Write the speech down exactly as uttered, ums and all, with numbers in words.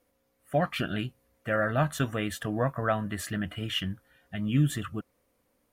Fortunately, there are lots of ways to work around this limitation and use it with